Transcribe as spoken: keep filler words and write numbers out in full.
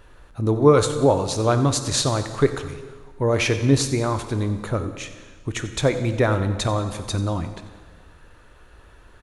And the worst was that I must decide quickly, or I should miss the afternoon coach, which would take me down in time for tonight.